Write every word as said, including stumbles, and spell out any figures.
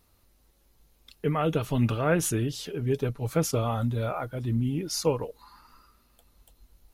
Im Alter von dreißig wird er Professor an der Akademie Soro.